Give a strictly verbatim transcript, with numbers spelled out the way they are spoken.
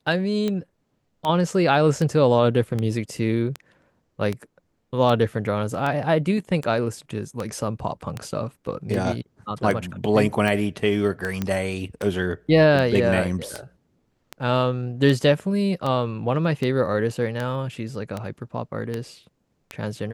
I mean, honestly, I listen to a lot of different music too, like a lot of different genres. I I do think I listen to like some pop punk stuff, but Yeah, maybe not that like much country. Blink one eighty-two or Green Day. Those are the Yeah, big yeah, names. yeah. Um, there's definitely um one of my favorite artists right now. She's like a hyperpop artist, transgender.